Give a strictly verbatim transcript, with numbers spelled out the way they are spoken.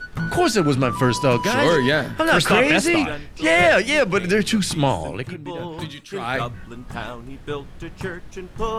Of course it was my first thought, guys. Sure, yeah. I'm not first crazy. Thought, best thought. Yeah, yeah, but they're too small. They couldn't be done. Did you try? Dublin town, he built a church and put